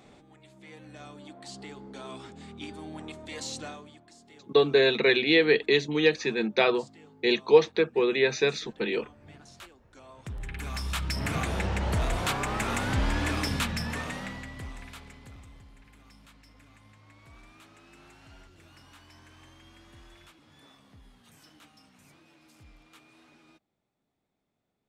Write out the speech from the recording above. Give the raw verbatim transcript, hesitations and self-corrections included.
Donde el relieve es muy accidentado, el coste podría ser superior.